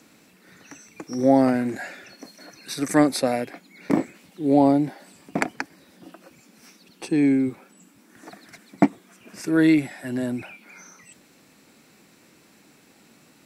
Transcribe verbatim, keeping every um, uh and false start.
One. This is the front side. One, two, three, and then